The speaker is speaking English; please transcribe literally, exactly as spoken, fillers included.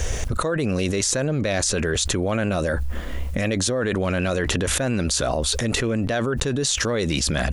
Accordingly, they sent ambassadors to one another, and exhorted one another to defend themselves, and to endeavor to destroy these men.